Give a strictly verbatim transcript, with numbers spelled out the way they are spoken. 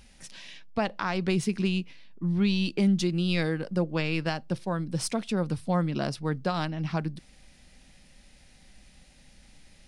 But I basically re-engineered the way that the form, the structure of the formulas were done and how to do